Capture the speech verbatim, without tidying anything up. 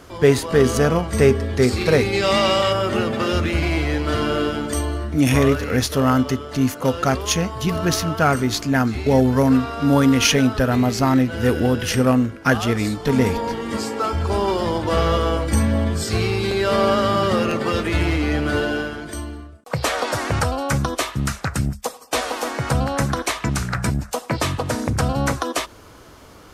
P S P zero T T tre. Një herit restorantit Tif Kokatçe, gjithë besimtarëve islam u auron muajin e shenjtë të Ramazanit dhe u dëshiron agjerim të lehtë.